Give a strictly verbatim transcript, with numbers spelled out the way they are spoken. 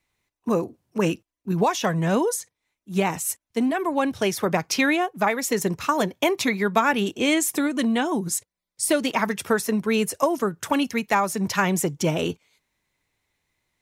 Whoa, wait, we wash our nose? Yes, the number one place where bacteria, viruses, and pollen enter your body is through the nose. So the average person breathes over twenty-three thousand times a day.